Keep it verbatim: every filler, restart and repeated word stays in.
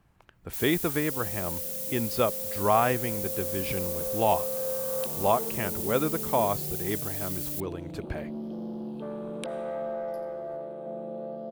The faith of Abraham ends up driving the division with Lot. Lot can't weather the cost that Abraham is willing to pay.